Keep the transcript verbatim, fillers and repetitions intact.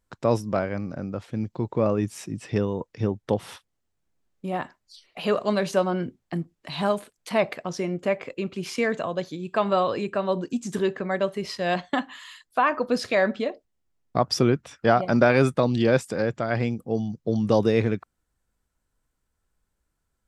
tastbaar. En, en dat vind ik ook wel iets, iets heel, heel tof. Ja, heel anders dan een, een health tag. Als in tag impliceert al dat je, je, kan wel, je kan wel iets drukken, maar dat is uh, vaak op een schermpje. Absoluut, ja. ja. En daar is het dan juist de uitdaging om, om dat eigenlijk